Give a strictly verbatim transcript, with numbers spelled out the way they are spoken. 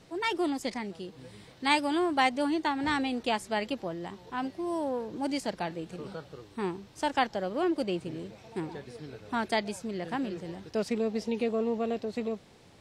ନାଇଁ ଗନୁ ସେଠାନକି ନାଇଁ ଗନୁ ବାଧ୍ୟ ହିଁ ତାମାନେ ଆମେ ଇନके आसबार के पड़ला हमको मोदी सरकार देथिले हां सरकार तरफ रो हमको देथिले हां हां चार डिसमिल लखा मिलथिला तहसील ऑफिस नि के गनु बोले तहसील